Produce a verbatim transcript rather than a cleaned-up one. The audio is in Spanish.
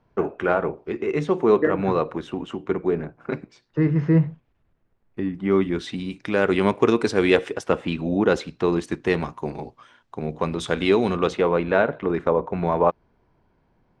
Claro, claro. E- e- Eso fue otra moda, pues su- súper buena. Sí, sí, sí. El yo-yo, sí, claro. Yo me acuerdo que sabía fi- hasta figuras y todo este tema, como, como cuando salió uno lo hacía bailar, lo dejaba como abajo